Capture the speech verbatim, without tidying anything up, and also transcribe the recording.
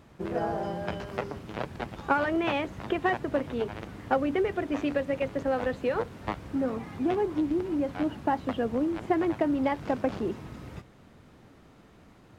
Hola, Agnès, què fas tu per aquí? Avui també participes d'aquesta celebració? No, jo vaig vivint i els meus passos avui s'han encaminat cap aquí.